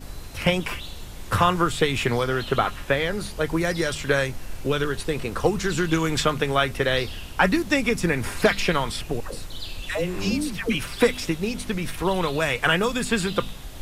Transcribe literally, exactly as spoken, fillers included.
tank conversation, whether it's about fans like we had yesterday, whether it's thinking coaches are doing something like today. I do think it's an infection on sports. It needs to be fixed. It needs to be thrown away. And I know this isn't the